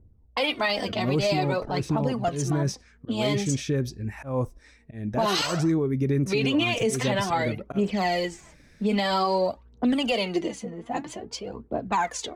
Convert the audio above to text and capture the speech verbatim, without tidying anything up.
I didn't write like every day. I wrote like probably once a month. Relationships and, and health. And that's wow. largely what we get into. Reading it is kind of hard of, uh, because, you know, I'm going to get into this in this episode too, but backstory.